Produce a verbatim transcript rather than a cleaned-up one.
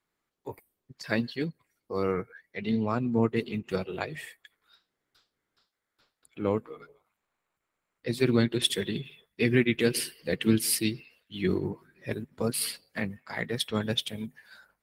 Okay. Thank you for adding one more day into our life. Lord, as you're going to study every details that we'll see, you help us and guide us to understand